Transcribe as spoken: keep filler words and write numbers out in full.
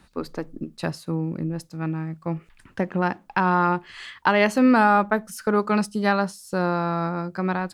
spousta času investovaná jako takhle. A, ale já jsem uh, pak shodou okolností dělala s uh, kamarádkou